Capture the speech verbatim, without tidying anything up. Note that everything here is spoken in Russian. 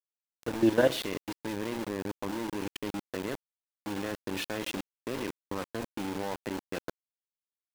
Надлежащее и своевременное выполнение решений Совета является решающим критерием в оценке его авторитета.